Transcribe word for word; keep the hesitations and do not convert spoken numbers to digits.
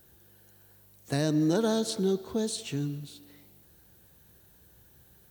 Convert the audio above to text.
them that ask no questions,